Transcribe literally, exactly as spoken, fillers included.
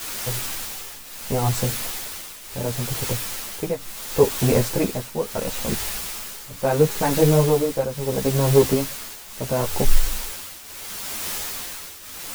यहाँ से पैरासिम्पथेटिक, ठीक है। तो ये एस थ्री, एस फोर और एस फाइव पैरेलल फ्लैंकेज नर्व्स हो गई, पैरासिम्पथेटिक नर्व्स होती है, पता है आपको।